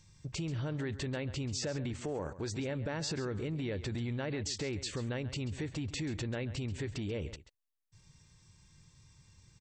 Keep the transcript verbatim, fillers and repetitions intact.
nineteen hundred to nineteen seventy-four was the ambassador of India to the United States from nineteen fifty-two to nineteen fifty-eight.